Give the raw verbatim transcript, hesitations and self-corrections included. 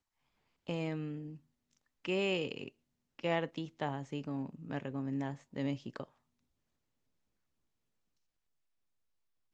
Em, ¿qué, qué artistas así como me recomendás de México?